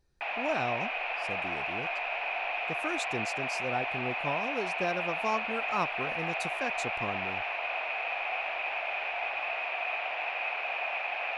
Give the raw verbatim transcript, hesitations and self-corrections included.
Well, said the idiot, the first instance that I can recall is that of a Wagner opera and its effects upon me.